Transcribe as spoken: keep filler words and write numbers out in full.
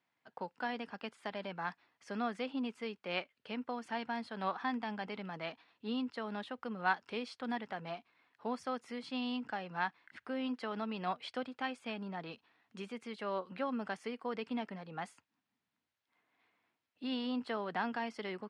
国会で可決されれば、その是非について憲法裁判所の判断が出るまで委員長の職務は停止となるため、放送通信委員会は副委員長のみの一人体制になり、事実上業務が遂行できなくなります。イ委員長を弾劾する動